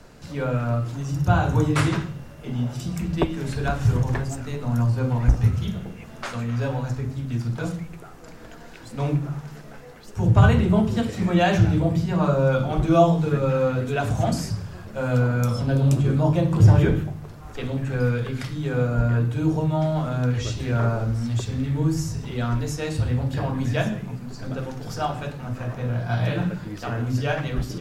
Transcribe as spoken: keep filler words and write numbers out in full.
qui, euh, qui n'hésitent pas à voyager et les difficultés que cela peut représenter dans leurs œuvres respectives, dans les œuvres respectives des auteurs. Donc, pour parler des vampires qui voyagent ou des vampires euh, en dehors de, de la France, euh, on a donc Morgane Cossarieux, qui a donc euh, écrit euh, deux romans euh, chez, euh, chez Nemos et un essai sur les vampires en Louisiane. Donc, c'est notamment pour ça en fait qu'on a fait appel à elle, car la Louisiane est aussi